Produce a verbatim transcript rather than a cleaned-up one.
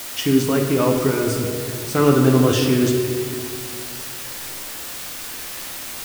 Shoes like the Alpros and some of the minimalist shoes